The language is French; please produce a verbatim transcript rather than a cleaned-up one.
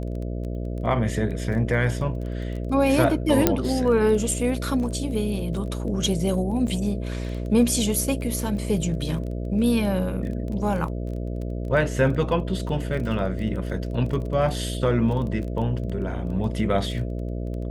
Ah, mais c'est c'est intéressant. Ouais, il y a des Ça, périodes oh, où, c'est- heu, je suis ultra motivée et d'autres où j'ai zéro envie, même si je sais que ça me fait du bien. Mais, heu, voilà. ouais, c'est un peu comme tout ce qu'on fait dans la vie, en fait. On ne peut pas seulement dépendre de la motivation.